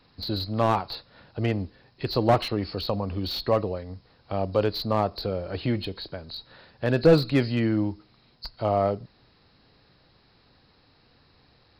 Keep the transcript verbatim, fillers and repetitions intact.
This is not, I mean, it's a luxury for someone who's struggling, uh, but it's not uh, a huge expense. And it does give you uh,